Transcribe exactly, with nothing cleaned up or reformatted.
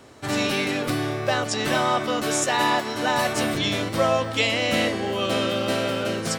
To you, bouncing off of the satellites, a few broken words.